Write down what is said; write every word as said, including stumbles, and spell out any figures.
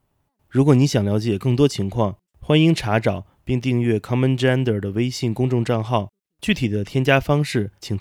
如果你想了解更多情况，欢迎查找并订阅 Common Gender 的微信公众账号，具体的添加方式请